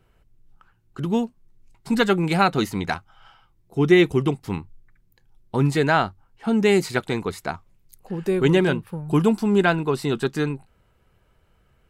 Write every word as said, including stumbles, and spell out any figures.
그리고 풍자적인 게 하나 더 있습니다. 고대의 골동품. 언제나 현대에 제작된 것이다. 고대 왜냐하면 골동품. 골동품이라는 것이 어쨌든